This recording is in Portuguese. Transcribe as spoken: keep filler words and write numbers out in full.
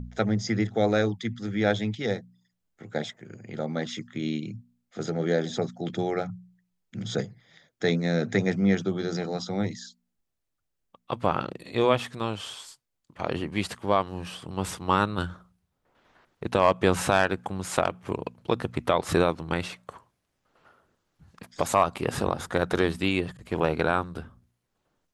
também decidir qual é o tipo de viagem que é. Porque acho que ir ao México e fazer uma viagem só de cultura, não sei. Tenho, eh, tenho as minhas dúvidas em relação a isso. Opá, eu acho que nós, pá, visto que vamos uma semana, eu estava a pensar em começar por- pela capital, Cidade do México. Passar lá aqui, sei lá, se calhar três dias, que aquilo é grande.